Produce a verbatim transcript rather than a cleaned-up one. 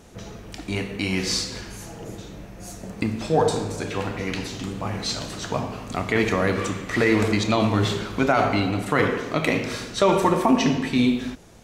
it is important that you're able to do it by yourself as well. Okay, that you're able to play with these numbers without being afraid. Okay, so for the function p,